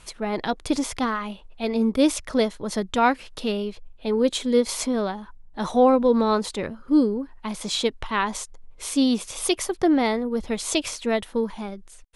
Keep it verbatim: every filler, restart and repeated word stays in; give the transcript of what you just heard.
ran up to the sky, and in this cliff was a dark cave in which lived Scylla, a horrible monster who, as the ship passed, seized six of the men with her six dreadful heads.